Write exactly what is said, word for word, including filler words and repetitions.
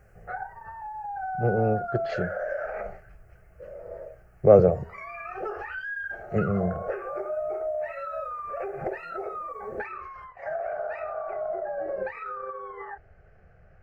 응, 응, 그치. 맞아. 응, 응.